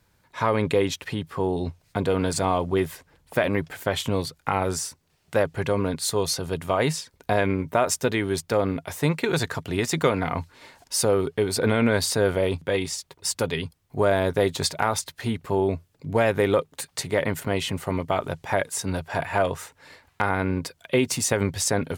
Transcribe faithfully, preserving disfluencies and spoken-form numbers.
how engaged people and owners are with veterinary professionals as their predominant source of advice. Um, that study was done, I think it was a couple of years ago now. So it was an owner survey-based study where they just asked people where they looked to get information from about their pets and their pet health. And eighty-seven percent of